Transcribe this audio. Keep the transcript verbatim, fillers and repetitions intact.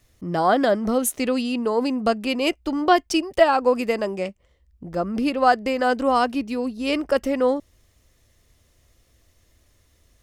ನಾನ್ ಅನ್ಭವ್ಸ್ತಿರೋ ಈ ನೋವಿನ್ ಬಗ್ಗೆನೇ ತುಂಬಾ ಚಿಂತೆ ಆಗೋಗಿದೆ ನಂಗೆ. ಗಂಭೀರ್ವಾದ್ದೇನಾದ್ರೂ ಆಗಿದ್ಯೋ ಏನ್ ಕಥೆನೋ!